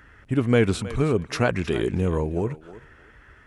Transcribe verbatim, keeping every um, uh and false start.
He'd have made a superb tragedy, Nero would.